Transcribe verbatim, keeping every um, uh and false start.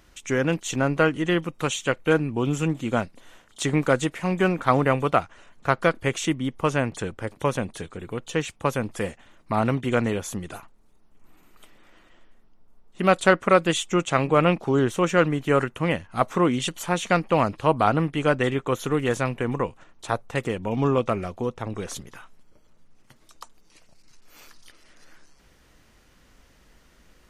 제주에는 지난달 일 일부터 시작된 몬순 기간, 지금까지 평균 강우량보다 각각 백십이 퍼센트, 백 퍼센트 그리고 칠십 퍼센트의 많은 비가 내렸습니다. 히마찰 프라데시주 장관은 구 일 소셜미디어를 통해 앞으로 이십사 시간 동안 더 많은 비가 내릴 것으로 예상되므로 자택에 머물러 달라고 당부했습니다.